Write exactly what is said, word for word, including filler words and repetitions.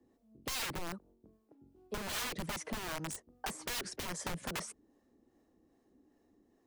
Ergo, in light of these columns, a spokesperson for the